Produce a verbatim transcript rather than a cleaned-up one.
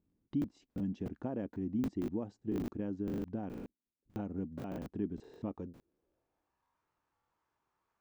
Știți că încercarea credinței voastre lucrează răbdare, dar răbdarea trebuie să facă